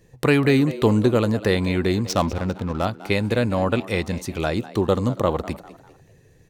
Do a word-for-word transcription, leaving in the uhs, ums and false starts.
കൊപ്രയുടെയും തൊണ്ട് കളഞ്ഞ തേങ്ങയുടെയും സംഭരണത്തിനുള്ള കേന്ദ്ര നോഡൽ ഏജൻസികളായി തുടർന്നും പ്രവർത്തിക്കും.